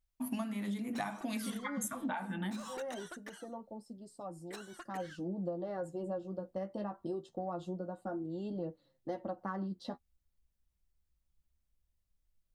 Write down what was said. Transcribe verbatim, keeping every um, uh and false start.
maneira de lidar com isso de forma Sim, saudável, né? é, e se você não conseguir sozinho, buscar ajuda, né? Às vezes ajuda até terapêutica ou ajuda da família, né? Para estar ali te